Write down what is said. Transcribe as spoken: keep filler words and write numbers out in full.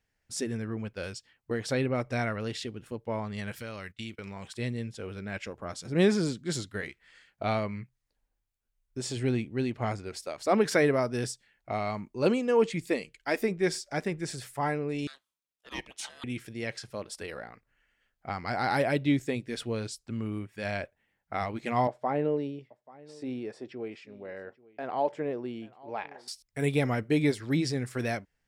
sitting in the room with us. We're excited about that. Our relationship with football and the N F L are deep and long-standing, so it was a natural process. I mean, this is this is great. Um, this is really really positive stuff. So I'm excited about this. Um, let me know what you think. I think this. I think this is finally an opportunity for the X F L to stay around. Um, I, I I do think this was the move that uh, we can all finally see a situation where an alternate league lasts. And again, my biggest reason for that